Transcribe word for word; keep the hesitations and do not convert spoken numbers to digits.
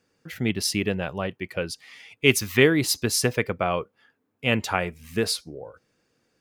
for me to see it in that light because it's very specific about anti this war.